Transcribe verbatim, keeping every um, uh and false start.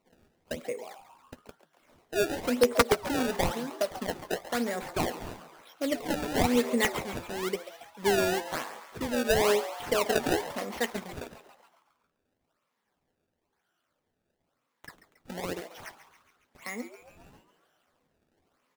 Like they were. It was simply such a key in the body that connects the thumbnail skull, and the primary connection feed the to the little skeleton of the ten seconds. Mode ten.